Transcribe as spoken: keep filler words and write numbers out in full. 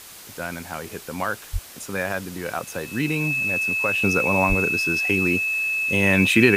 done and how he hit the mark. And so they had to do an outside reading, and I had some questions that went along with it. This is Haley, and she did